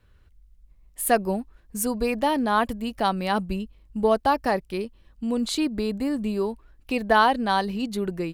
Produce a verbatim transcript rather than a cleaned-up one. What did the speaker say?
ਸਗੋਂ ਜ਼ੁਬੈਦਾ ਨਾਟ ਦੀ ਕਾਮਯਾਬੀ ਬਹੁਤਾ ਕਰਕੇ ਮੁਨਸ਼ੀ ਬੇਦਿਲ ਦਿਓ ਕਿਰਦਾਰ ਨਾਲ ਹੀ ਜੁੜ ਗਈ.